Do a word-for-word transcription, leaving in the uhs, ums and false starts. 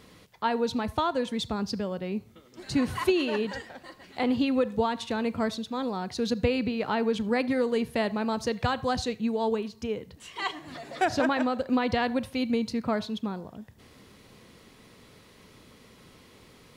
I was my father's responsibility to feed, and he would watch Johnny Carson's monologue. So as a baby, I was regularly fed. My mom said, God bless it, you always did. So my mother, my dad would feed me to Carson's monologue.